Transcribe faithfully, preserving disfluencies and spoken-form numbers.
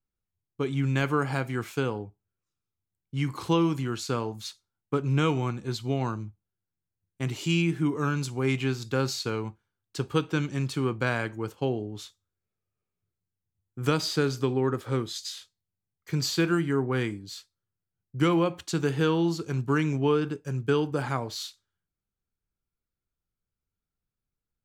but you never have your fill. You clothe yourselves, but no one is warm. And he who earns wages does so to put them into a bag with holes. Thus says the Lord of hosts, consider your ways. Go up to the hills and bring wood and build the house.